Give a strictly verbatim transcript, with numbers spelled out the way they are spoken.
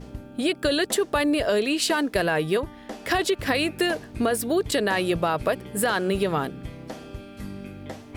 یہِ قٕلہٕ چھُ پننہِ عٲلی شان قلایِو، کھجہِ کھیہِ تہٕ مضبوٗط چنایہِ باپتھ زاننہٕ یِوان۔